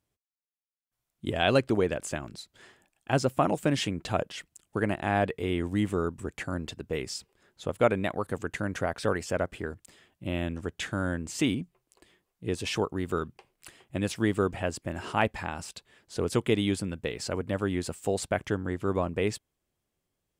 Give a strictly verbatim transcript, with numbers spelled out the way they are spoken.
Yeah, I like the way that sounds. As a final finishing touch, we're going to add a reverb return to the bass. So I've got a network of return tracks already set up here, and return C is a short reverb. And this reverb has been high passed, so it's okay to use in the bass. I would never use a full spectrum reverb on bass.